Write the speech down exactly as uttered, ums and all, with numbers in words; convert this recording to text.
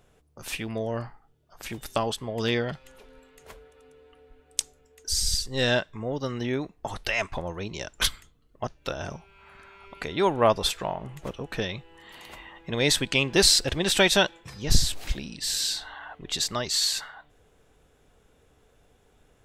a few more, a few thousand more there. S yeah, more than you. Oh damn, Pomerania. What the hell? Okay, you're rather strong, but okay. Anyways, we gained this administrator. Yes, please. Which is nice.